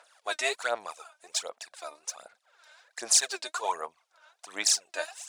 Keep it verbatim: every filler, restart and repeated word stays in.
My dear grandmother, interrupted Valentine, consider decorum, the recent death,